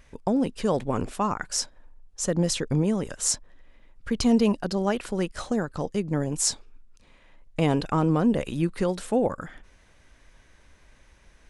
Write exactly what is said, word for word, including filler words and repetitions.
only killed one fox," said Mister Emilius, pretending a delightfully clerical ignorance. "And on Monday you killed four."